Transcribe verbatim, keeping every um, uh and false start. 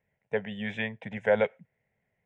that we're using to develop